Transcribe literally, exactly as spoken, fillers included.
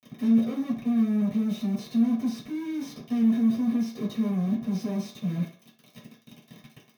and overpowering impatience to make the speediest and completest atonement possessed her.